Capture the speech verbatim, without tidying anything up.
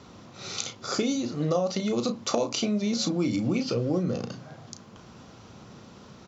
He is not used to talking this way with a woman.